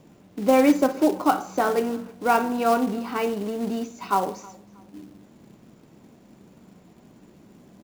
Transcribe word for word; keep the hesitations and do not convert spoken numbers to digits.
there is a food court selling Ramyeon behind Lindy's house.